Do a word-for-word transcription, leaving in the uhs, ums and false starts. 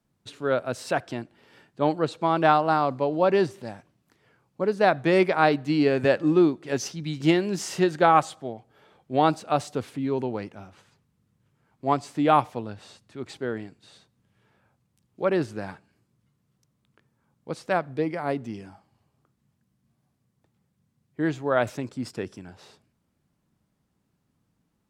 Just for a, a second. Don't respond out loud, but what is that? What is that big idea that Luke, as he begins his gospel, wants us to feel the weight of? Wants Theophilus to experience? What is that? What's that big idea? Here's where I think he's taking us.